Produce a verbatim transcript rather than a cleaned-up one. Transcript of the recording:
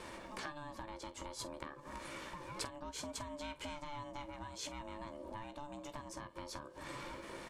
탄원서를 제출했습니다. 전국 신천지 피해자연대 회원 십여 명은 여의도 민주당사 앞에서